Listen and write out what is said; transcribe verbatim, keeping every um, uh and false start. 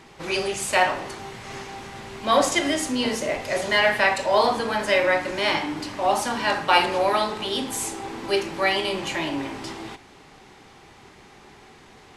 really settled. Most of this music, as a matter of fact, all of the ones I recommend, also have binaural beats with brain entrainment.